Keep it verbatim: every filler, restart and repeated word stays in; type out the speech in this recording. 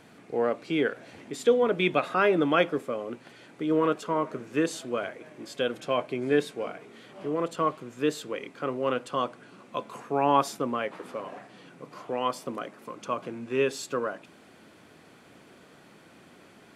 or up here. You still want to be behind the microphone, but you want to talk this way instead of talking this way. You want to talk this way. You kind of want to talk across the microphone. Across the microphone. Talk in this direction.